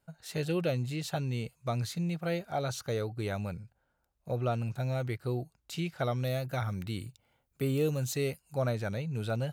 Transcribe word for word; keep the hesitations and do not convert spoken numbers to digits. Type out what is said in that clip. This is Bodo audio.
सेजौ दाइनजि साननि बांसिननिफ्राय अलास्कायाव गैयामोन, अब्ला नोंथाङा बेखौ थि खालामनाया गाहाम दि बेयो मोनसे गनायजानाय नुजानो